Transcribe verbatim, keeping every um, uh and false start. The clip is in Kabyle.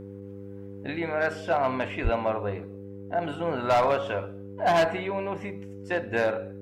Limer ass-a mačči d amerḍi, amzun d leɛwacer, ahat yiwen ur t-id-tettader.